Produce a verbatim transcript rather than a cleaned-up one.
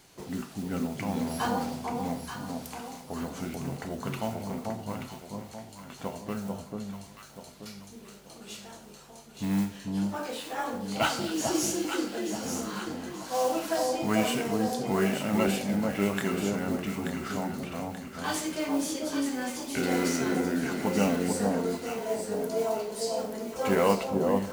Du coup, bien longtemps, non, non, non, non. On en fait pendant trois ou quatre ans, on comprend, ouais. Je te rappelle, non, non, je te rappelle, non. Je crois que je parle. Oui, oui, un animateur qui faisait un petit peu de chant comme ça. Ah, c'est quelle initiative, c'est l'institut? Je crois bien, théâtre, théâtre.